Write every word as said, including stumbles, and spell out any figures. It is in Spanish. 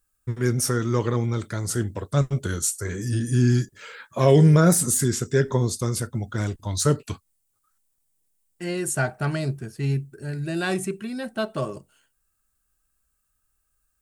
también se logra un alcance importante, este, y, y aún más si se tiene constancia como que del concepto. Exactamente, sí, en la disciplina está todo.